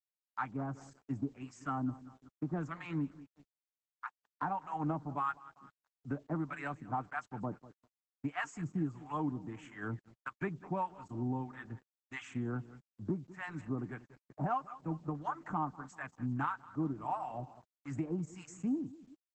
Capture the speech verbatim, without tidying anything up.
I guess, is the A-Sun. Because, I mean, I don't know enough about the, everybody else in college basketball, but the S E C is loaded this year. The Big twelve is loaded this year. Big ten is really good. Hell, the, the one conference that's not good at all is the A C C.